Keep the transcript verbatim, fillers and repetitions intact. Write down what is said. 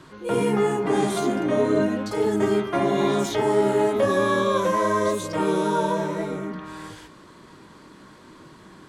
Nearer, blessed Lord, to the cross where thou hast died.